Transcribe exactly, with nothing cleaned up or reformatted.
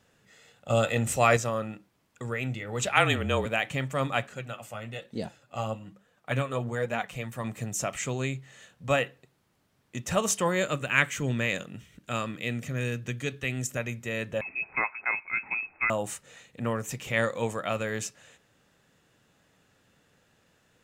uh, and flies on a reindeer, which I don't even know where that came from. I could not find it. Yeah. Um, I don't know where that came from conceptually, but it tell the story of the actual man um, and kind of the good things that he did that in order to care over others.